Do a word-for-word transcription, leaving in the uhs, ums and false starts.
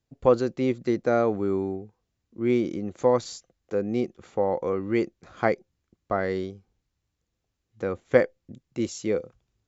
positive data will reinforce the need for A rate hike by the Fed this year